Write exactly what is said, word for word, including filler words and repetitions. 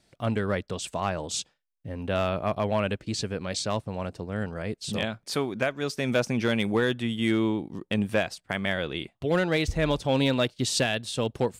underwrite those files. And uh, I wanted a piece of it myself and wanted to learn, right? So, yeah. So that real estate investing journey, where do you invest primarily? Born and raised Hamiltonian, like you said. So port-